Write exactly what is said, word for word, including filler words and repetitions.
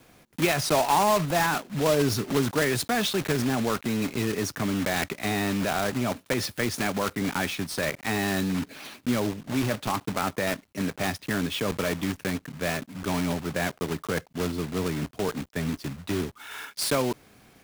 Yeah, so all of that was was great, especially because networking is, is coming back, and uh, you know, face-to-face networking, I should say. And you know, we have talked about that in the past here on the show, but I do think that going over that really quick was a really important thing to do. So